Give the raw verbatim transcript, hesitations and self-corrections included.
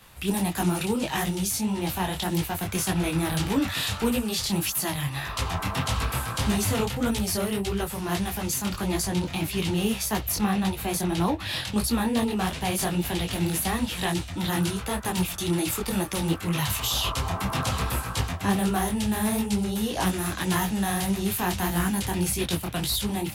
Binany akamarony ary misy ny miafaratra amin'ny fahafatesan'ilay niaram-bola hoy ny ministry ny fitsarana. Miisa roapolo amin'izao ireo olona vao marina fa misandoka ny asan'ny infirmier sady tsy manana ny fahaiza-manao no tsy manana ny mari-pahaiza amin'ny fandraika amin'izany raha ny hita tamin'ny fidinina ifotony nataon'ny olavitra. Anamarina ny anarina ny fahatarana tamin'ny sehatra fampandrosoana ny